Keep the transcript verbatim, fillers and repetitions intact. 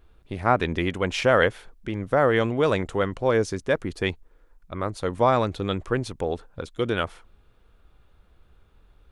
He had indeed, when sheriff, been very unwilling to employ as his deputy a man so violent and unprincipled as Goodenough.